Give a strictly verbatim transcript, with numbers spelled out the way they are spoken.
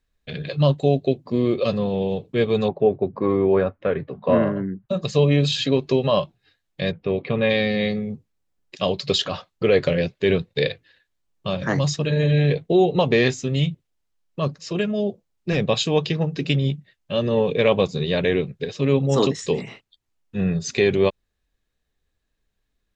えーまあ、広告、あの、ウェブの広告をやったりとか、うん。なんかそういう仕事を、まあ、えっと、去年、あ、一昨年か、ぐらいからやってるんで、はい。はい。まあ、それを、まあ、ベースに、まあ、それもね、場所は基本的に、あの、選ばずにやれるんで、それをもうそうちょっと、ですね。うん、スケール